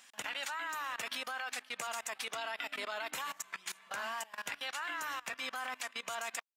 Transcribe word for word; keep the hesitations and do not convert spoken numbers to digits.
Capibara, capibara, capibara, capibara, capibara, capibara, capibara, capibara, capibara.